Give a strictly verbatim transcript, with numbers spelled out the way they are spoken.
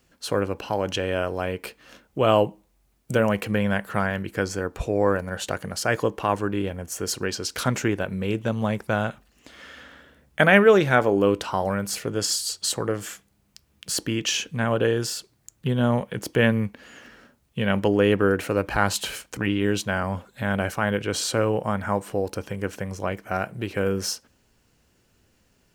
sort of apologia like, well, they're only committing that crime because they're poor and they're stuck in a cycle of poverty and it's this racist country that made them like that. And I really have a low tolerance for this sort of speech nowadays. You know, it's been, you know, belabored for the past three years now, and I find it just so unhelpful to think of things like that because